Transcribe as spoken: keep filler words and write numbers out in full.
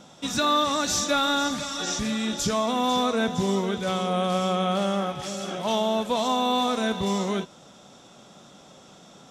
میذاشتم بیچاره بودم، آواره بود